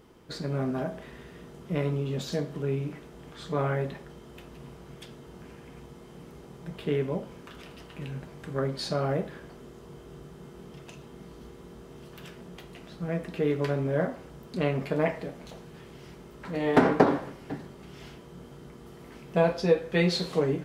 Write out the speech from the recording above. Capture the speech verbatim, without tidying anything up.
In on that, and you just simply slide the cable, get it the right side, slide the cable in there and connect it, and that's it basically.